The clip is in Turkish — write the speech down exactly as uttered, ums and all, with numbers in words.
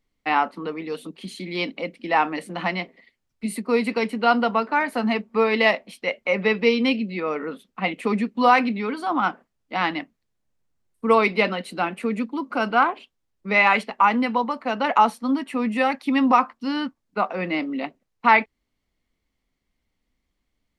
hayatında biliyorsun kişiliğin etkilenmesinde hani psikolojik açıdan da bakarsan hep böyle işte ebeveyne gidiyoruz. Hani çocukluğa gidiyoruz ama yani Freudian açıdan çocukluk kadar veya işte anne baba kadar aslında çocuğa kimin baktığı da önemli. Her